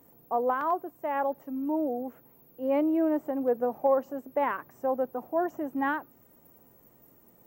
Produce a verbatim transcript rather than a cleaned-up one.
allow the saddle to move in unison with the horse's back so that the horse is not